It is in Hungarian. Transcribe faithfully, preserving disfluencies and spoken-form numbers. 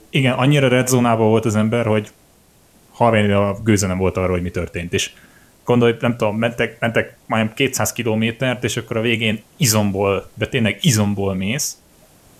Igen, annyira red zónában volt az ember, hogy harminc a gőze nem volt arra, hogy mi történt. És gondolj, nem tudom, mentek, mentek majdnem kétszáz kilométert, és akkor a végén izomból, de tényleg izomból mész,